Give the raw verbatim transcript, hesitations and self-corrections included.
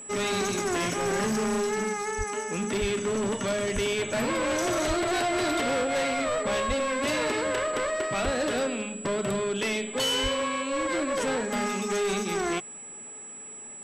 திருவடி பணிந்து பரம்பொருளை